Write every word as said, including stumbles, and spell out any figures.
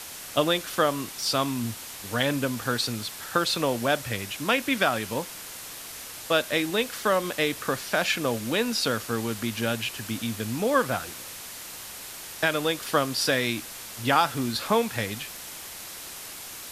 A link from some random person's personal webpage might be valuable, but a link from a professional windsurfer would be judged to be even more valuable. And a link from, say, Yahoo's homepage